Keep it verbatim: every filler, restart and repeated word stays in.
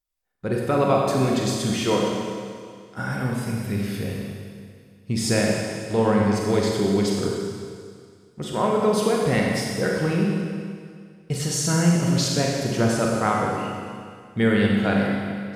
but it fell about two inches too short. I don't think they fit, he said, lowering his voice to a whisper. What's wrong with those sweatpants? They're clean. It's a sign of respect to dress up properly, Miriam cut in.